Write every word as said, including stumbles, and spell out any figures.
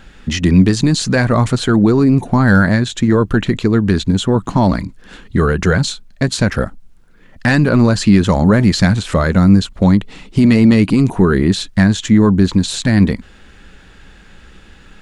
In business, that officer will inquire as to your particular business or calling, your address, et cetera. And unless he is already satisfied on this point, he may make inquiries as to your business standing.